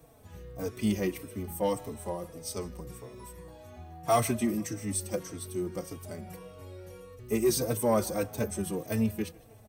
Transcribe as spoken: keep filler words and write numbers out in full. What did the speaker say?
and a pH between five point five and seven point five. How should you introduce tetras to a better tank? It isn't advised to add tetras or any fish